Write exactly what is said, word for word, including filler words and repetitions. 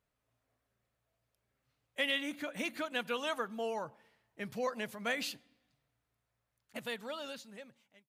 And yet he, could, he couldn't have delivered more important information if they'd really listened to him. And